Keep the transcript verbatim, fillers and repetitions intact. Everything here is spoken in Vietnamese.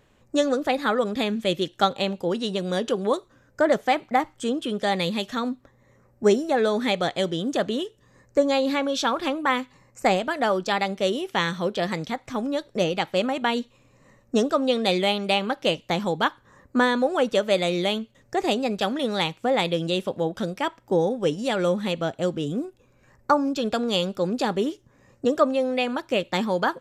Nhưng vẫn phải thảo luận thêm về việc con em của di dân mới Trung Quốc có được phép đáp chuyến chuyên cơ này hay không. Quỹ giao lưu hai bờ eo biển cho biết, từ ngày hai mươi sáu tháng ba sẽ bắt đầu cho đăng ký và hỗ trợ hành khách thống nhất để đặt vé máy bay. Những công nhân Đài Loan đang mắc kẹt tại Hồ Bắc mà muốn quay trở về Đài Loan có thể nhanh chóng liên lạc với lại đường dây phục vụ khẩn cấp của Quỹ giao lưu hai bờ eo biển. Ông Trần Tông Ngạn cũng cho biết, những công nhân đang mắc kẹt tại Hồ Bắc